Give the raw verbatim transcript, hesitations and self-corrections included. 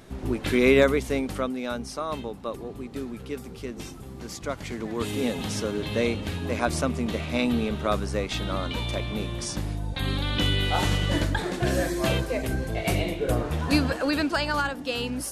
We create everything from the ensemble, but what we do, we give the kids the structure to work in so that they, they have something to hang the improvisation on, the techniques. We've, we've been playing a lot of games